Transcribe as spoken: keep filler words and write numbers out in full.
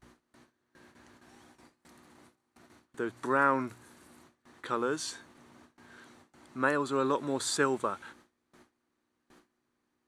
those brown colours. Males are a lot more silver.